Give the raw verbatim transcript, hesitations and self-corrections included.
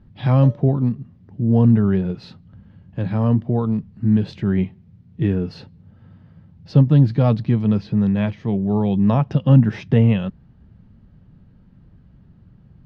how important wonder is and how important mystery is. Some things God's given us in the natural world not to understand.